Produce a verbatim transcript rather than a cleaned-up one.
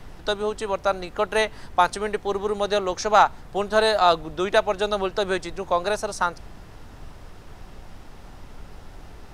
मुलतवी होची बर्तमान निकटरे पांच मिनिट पूर्व मध्य लोकसभा पुणी थे दुईटा पर्यंत मुलतवी होची जो कांग्रेस